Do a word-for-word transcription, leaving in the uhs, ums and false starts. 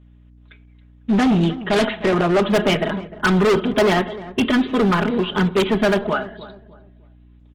D'allí cal extreure blocs de pedra, en brut o tallats, i transformar-los en peces adequades.